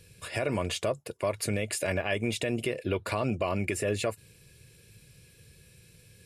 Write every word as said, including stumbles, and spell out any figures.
Hermannstadt war zunächst eine eigenständige Lokalbahngesellschaft.